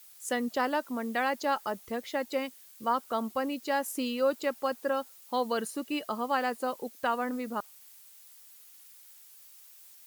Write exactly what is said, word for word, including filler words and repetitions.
संचालक मंडळाच्या अध्यक्षाचें वा कंपनीच्या सीईओचें पत्र हो वर्सुकी अहवालाचो उक्तावण विभाग.